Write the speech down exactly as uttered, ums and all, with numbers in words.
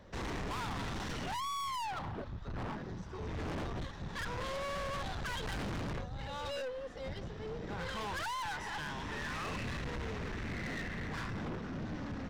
Seriously? Calm fast down now.